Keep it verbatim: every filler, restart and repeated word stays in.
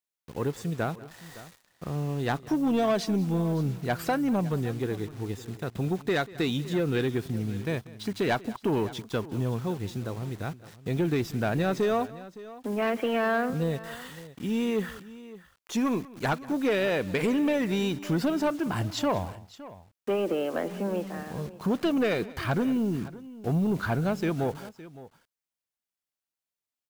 어렵습니다. 어, 약국 운영하시는 분, 약사님 한번 연결해 보겠습니다. 동국대 약대 이지연 외래 교수님인데 실제 약국도 직접 운영을 하고 계신다고 합니다. 연결되어 있습니다. 안녕하세요. 안녕하세요. 네, 이 지금 약국에 매일매일 이 줄 서는 사람들 많죠? 네, 네, 많습니다. 어, 그것 때문에 다른 업무는 가능하세요? 뭐